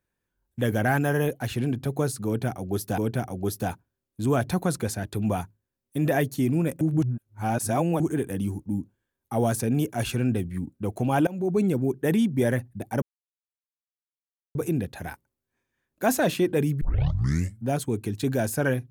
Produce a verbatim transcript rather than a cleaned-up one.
daga ranar ashirin da takwas ga watan Agusta, watan Agusta zuwa takwas ga Satumba, inda ake nuna samun hudu da ɗari hudu a wasanni ashirin da biyu da kuma lambobin yabo ɗari biyar da arba'in da tara. Ƙasashe ɗari biyu za su wakilci gasar